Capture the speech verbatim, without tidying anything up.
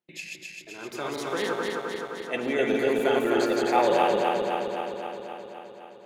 And I'm Thomas Fraser, and we are the co-founders of Paladin.